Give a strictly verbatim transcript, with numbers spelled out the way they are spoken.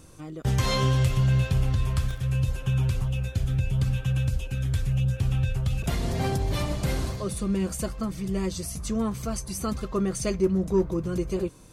Halo. Au sommaire, certains villages situés en face du centre commercial des Mugogo dans les territoires